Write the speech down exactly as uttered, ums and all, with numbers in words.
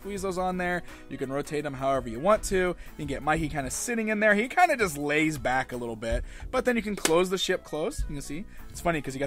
Weasel's on there. You can rotate him however you want to. You can get Mikey kind of sitting in there. He kind of just lays back a little bit, but then you can close the ship close. You can see it's funny because you got